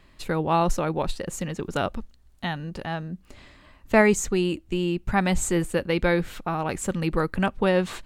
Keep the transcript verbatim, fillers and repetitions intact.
for a while, so I watched it as soon as it was up. And um very sweet. The premise is that they both are like suddenly broken up with,